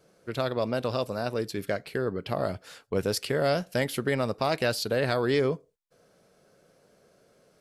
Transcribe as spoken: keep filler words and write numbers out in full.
To talk about mental health and athletes, we've got Kira Batara with us. Kira, thanks for being on the podcast today. How are you?